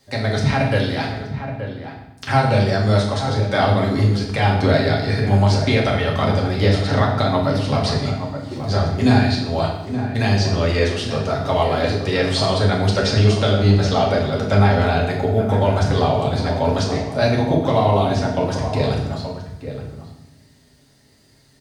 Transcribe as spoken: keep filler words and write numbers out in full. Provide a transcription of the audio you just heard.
Näköistä härdelliä, härdelliä, härdelliä myös, koska sitten alkoi niin ihmiset kääntyä ja, ja muun muassa Pietari, joka oli tämmöinen Jeesuksen rakkaan opetuslapsi, niin sanoi, että minä en sinua, minä en sinua Jeesus tuota, kavalla. Ja sitten Jeesus sanoi siinä muistaakseni just tällä viimeisellä aterialla, että tänä yönä ennen kuin kukko kolmesti laulaa, niin sinä kolmesti, tai ennen kuin kukko laulaa, niin sinä kolmesti kiellet.